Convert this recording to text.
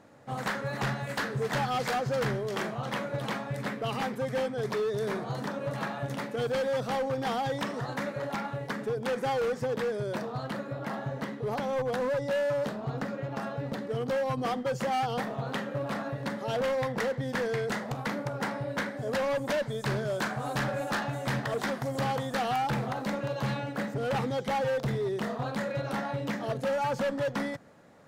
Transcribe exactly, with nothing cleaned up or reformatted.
تأساسه تحنت جمدي تدري خوناي تنزاوي سدي وهو هوي قلبهم عم بسا حالهم كبيدة حالهم كبيدة أشوف الواردة سرح مكايدي أبتر عشم ندي